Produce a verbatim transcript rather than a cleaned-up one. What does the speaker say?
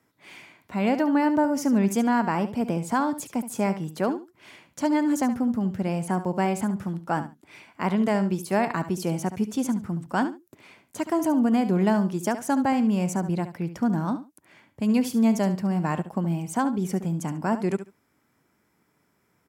반려동물 함바구스 물지마 마이패드에서 치카치약 이 종, 천연 화장품 봉프레에서 모바일 상품권, 아름다운 비주얼 아비주에서 뷰티 상품권, 착한 성분의 놀라운 기적 썬바이미에서 미라클 토너, 백육십 년 전통의 마루코메에서 미소된장과 누룩